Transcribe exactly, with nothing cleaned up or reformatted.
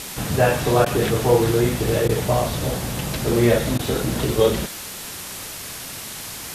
that selected before we leave today, if possible, so we have some certainty.